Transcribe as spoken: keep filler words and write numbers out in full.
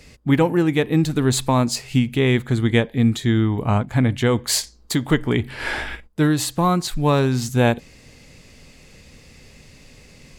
We don't really get into the response he gave because we get into uh, kind of jokes too quickly. The response was that